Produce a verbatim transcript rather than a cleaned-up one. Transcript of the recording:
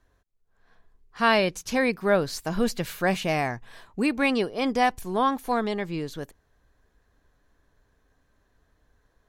Hi, it's Terry Gross, the host of Fresh Air. We bring you in-depth, long-form interviews with